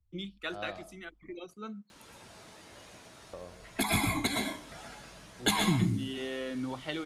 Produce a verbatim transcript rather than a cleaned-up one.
صيني؟ كلت آه. اكل صيني قبل كده اصلا؟ اه انه حلو